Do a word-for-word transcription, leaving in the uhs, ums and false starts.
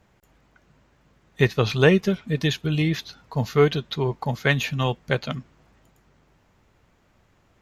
It was later, it is believed, converted to a conventional pattern.